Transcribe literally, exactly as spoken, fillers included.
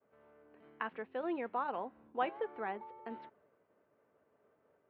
After filling your bottle, wipe the threads and